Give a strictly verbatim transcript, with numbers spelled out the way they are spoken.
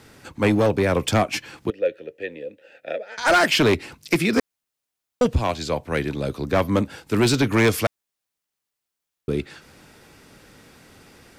may well be out of touch with local opinion. Uh, and actually, if you think all parties operate in local government, there is a degree of flexibility.